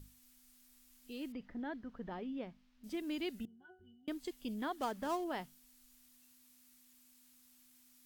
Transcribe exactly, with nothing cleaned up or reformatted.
एह् दिक्खना दुखदाई ऐ जे मेरे बीमा प्रीमियम च किन्ना बाद्धा होआ ऐ।